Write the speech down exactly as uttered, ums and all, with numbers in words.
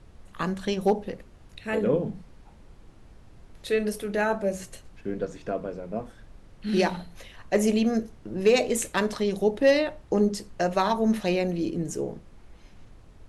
André Ruppel. Hallo. Hallo. Schön, dass du da bist. Schön, dass ich dabei sein darf. Ja, also ihr Lieben, wer ist André Ruppel und äh, warum feiern wir ihn so?